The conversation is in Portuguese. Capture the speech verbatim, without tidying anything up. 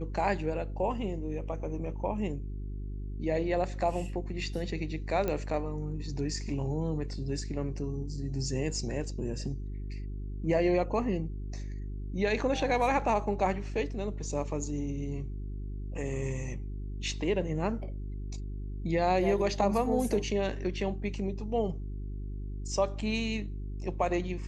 O cardio era correndo, eu ia pra academia correndo. E aí ela ficava um pouco distante aqui de casa, ela ficava uns dois quilômetros, dois quilômetros e duzentos metros, por aí assim. E aí eu ia correndo. E aí quando eu chegava lá, já tava com o cardio feito, né? Não precisava fazer é, esteira nem nada. E aí eu gostava muito, eu tinha, eu tinha um pique muito bom. Só que eu parei de